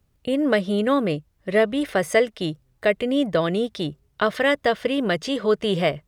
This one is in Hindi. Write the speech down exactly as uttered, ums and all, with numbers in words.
इन महीनों में, रबी फ़सल की, कटनी दौनी की, अफ़रा तफ़री मची होती है